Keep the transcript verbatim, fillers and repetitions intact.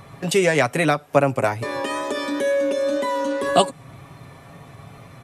त्यांची या यात्रेला परंपरा आहे.